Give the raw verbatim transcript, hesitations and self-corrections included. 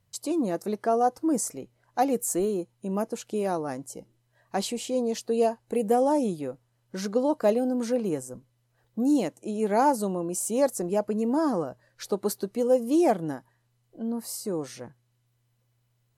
Чтение отвлекало от мыслей о Лицее и матушке Иоланте. Ощущение, что я предала ее, жгло каленым железом. Нет, и разумом, и сердцем я понимала, что поступила верно, но все же...